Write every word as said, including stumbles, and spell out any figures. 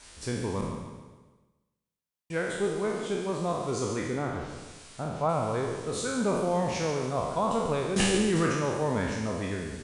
Simple one. Objects with which it was not visibly connected. And finally, assumed a form showing not contemplated in the original formation of the union.